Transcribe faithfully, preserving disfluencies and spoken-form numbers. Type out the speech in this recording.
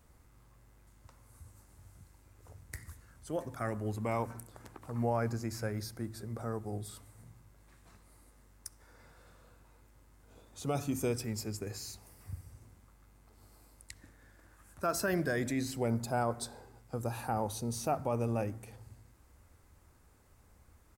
So what are the parables about, and why does he say he speaks in parables? So Matthew thirteen says this. That same day Jesus went out of the house and sat by the lake.